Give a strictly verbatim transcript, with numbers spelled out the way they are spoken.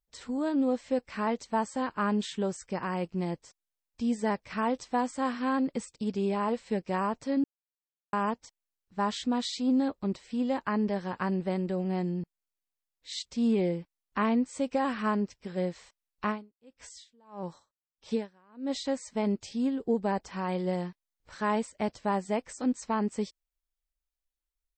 Tour nur für Kaltwasseranschluss geeignet. Dieser Kaltwasserhahn ist ideal für Garten, Bad, Waschmaschine und viele andere Anwendungen. Stiel. Einziger Handgriff. Ein X-Schlauch. Keramisches Ventil-Oberteile. Preis etwa sechsundzwanzig